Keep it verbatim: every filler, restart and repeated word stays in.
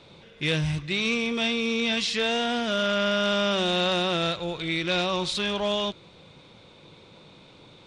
يهدي من يشاء إلى صراط